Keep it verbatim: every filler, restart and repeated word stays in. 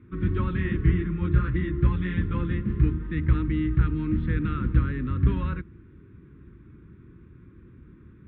চলে বীর মুজাহিদ দলে দলে মুক্তিকামী এমন সেনা যায় না তো আর